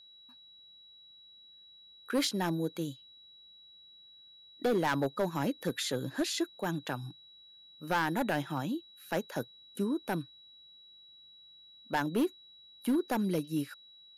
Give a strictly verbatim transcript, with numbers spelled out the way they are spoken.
Krishnamurti: Đây là một câu hỏi thực sự hết sức quan trọng, và nó đòi hỏi phải thật chú tâm. Bạn biết chú tâm là gì không?